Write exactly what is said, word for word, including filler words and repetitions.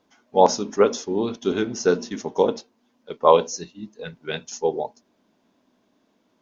was so dreadful to him that he forgot about the heat and went forward.